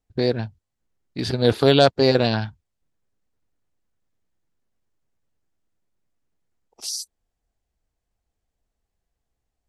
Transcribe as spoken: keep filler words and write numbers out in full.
Espera. Y se me fue la pera.